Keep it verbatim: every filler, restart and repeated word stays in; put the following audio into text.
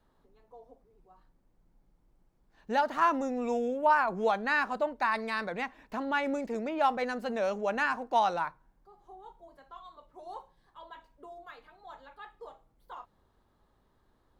ยังโกหกอยู่อีกวะแล้วถ้ามึงรู้ว่าหัวหน้าเขาต้องการงานแบบนี้ทำไมมึงถึงไม่ยอมไปนำเสนอหัวหน้าเขาก่อนล่ะก็เพราะว่ากูจะต้องเอามาพิสูจเอามาดูใหม่ทั้งหมดแล้วก็ตรวจสอบ